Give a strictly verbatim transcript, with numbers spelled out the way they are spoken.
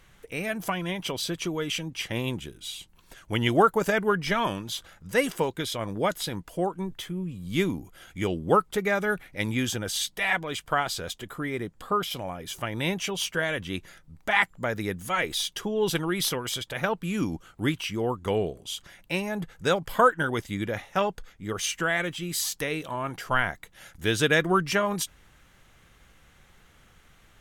and financial situation changes. When you work with Edward Jones, they focus on what's important to you. You'll work together and use an established process to create a personalized financial strategy backed by the advice, tools, and resources to help you reach your goals. And they'll partner with you to help your strategy stay on track. Visit Edward Jones.